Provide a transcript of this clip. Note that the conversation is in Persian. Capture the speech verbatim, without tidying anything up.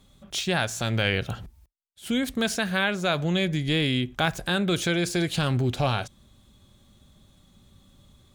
چی هستن دقیقاً؟ سویفت مثل هر زبون دیگه‌ای قطعاً دچار یه سری کمبودها هست.